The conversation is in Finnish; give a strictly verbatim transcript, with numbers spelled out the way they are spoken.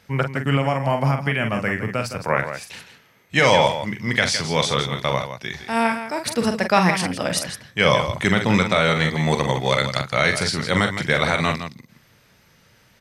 Tunnette kyllä varmaan vähän pidemmältäkin kuin tästä projektista. Joo, mikä se vuosi oli, kun me tavattiin? Äh, kaksituhattakahdeksantoista. Joo, kyllä me tunnetaan jo niin kuin muutaman vuoden takaa. Itse asiassa, ja Mökkitiellähän on